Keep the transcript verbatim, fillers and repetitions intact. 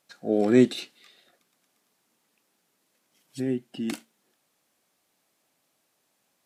おー、ネイティ。ネイティ。